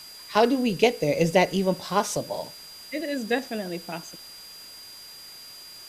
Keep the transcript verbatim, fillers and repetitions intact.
How do we get there? Is that even possible? It is definitely possible.